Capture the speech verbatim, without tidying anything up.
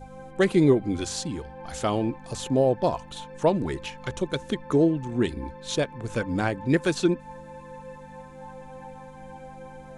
Breaking open the seal, I found a small box, from which I took a thick gold ring set with a magnificent